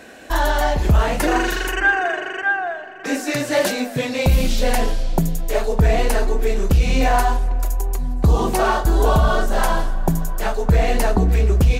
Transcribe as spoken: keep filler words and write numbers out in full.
This is a definition ya kupenda kupindukia, kufa kuoza na kupenda kupindukia.